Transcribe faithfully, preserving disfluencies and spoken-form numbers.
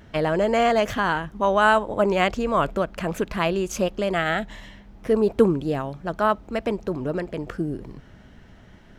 แล้วแน่ๆเลยค่ะเพราะว่าวันนี้ที่หมอตรวจครั้งสุดท้ายรีเช็คเลยนะคือมีตุ่มเดียวแล้วก็ไม่เป็นตุ่มด้วยมันเป็นผื่น